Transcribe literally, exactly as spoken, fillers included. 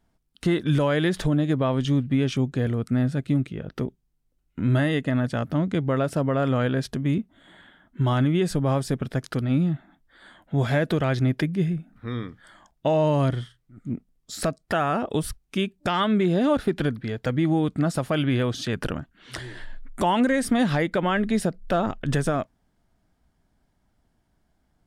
कि लॉयलिस्ट होने के बावजूद भी अशोक गहलोत ने ऐसा क्यों किया। तो मैं ये कहना चाहता हूँ कि बड़ा सा बड़ा लॉयलिस्ट भी मानवीय स्वभाव से पृथक तो नहीं है, वो है तो राजनीतिज्ञ ही, और सत्ता उसकी काम भी है और फितरत भी है, तभी वो उतना सफल भी है उस क्षेत्र में। कांग्रेस में हाईकमांड की सत्ता, जैसा